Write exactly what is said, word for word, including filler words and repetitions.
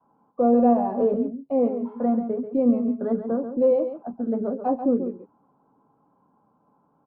cuadrada en el frente tienen restos de azulejos azules.